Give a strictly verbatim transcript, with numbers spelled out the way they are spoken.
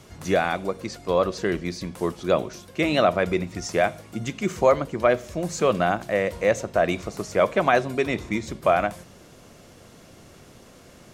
de água que explora o serviço em Portos Gaúchos. Quem ela vai beneficiar e de que forma que vai funcionar é, essa tarifa social, que é mais um benefício para